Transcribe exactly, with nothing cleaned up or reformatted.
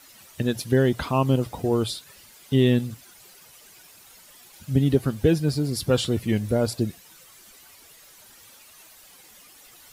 And it's very common, of course, in many different businesses, especially if you invest in